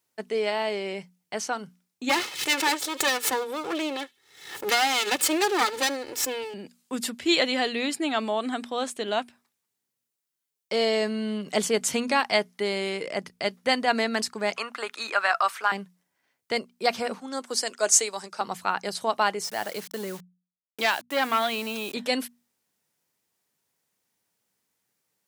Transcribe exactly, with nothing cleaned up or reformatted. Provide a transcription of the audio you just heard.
at det er, øh, er sådan. Ja, det er faktisk lidt uh, foruroligende. Hvad, hvad tænker du om den sådan utopi og de her løsninger, Morten han prøvede at stille op? Øhm, altså jeg tænker, at, øh, at, at den der med, at man skulle være indblik i at være offline, den, jeg kan hundrede procent godt se, hvor han kommer fra. Jeg tror bare, det er svært at efterleve. Ja, det er jeg meget enig i. Igen.